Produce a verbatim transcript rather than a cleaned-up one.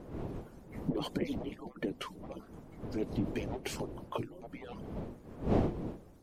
Nach Beendigung der Tour wird die Band von Columbia